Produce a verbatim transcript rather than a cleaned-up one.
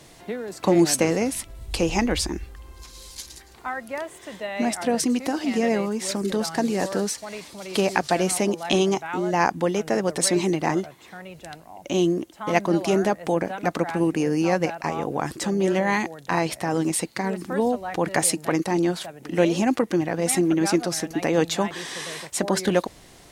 Con ustedes, Kay Henderson. Nuestros invitados el día de hoy son dos candidatos que aparecen en la boleta de votación general en la contienda por la Procuraduría de Iowa. Tom Miller ha estado en ese cargo por casi cuarenta años. Lo eligieron por primera vez en mil novecientos setenta y ocho. Se postuló